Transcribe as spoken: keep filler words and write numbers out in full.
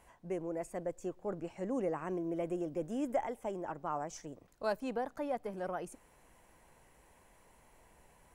بمناسبة قرب حلول العام الميلادي الجديد ألفين وأربعة وعشرين. وفي برقيته للرئيس